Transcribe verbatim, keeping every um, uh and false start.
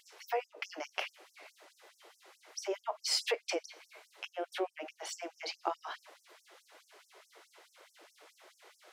It's very organic. So you're not restricted in your drawing in the same way as you are